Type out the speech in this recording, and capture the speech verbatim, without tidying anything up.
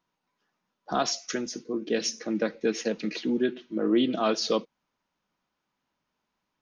Past principal guest conductors have included Maureen Allsop,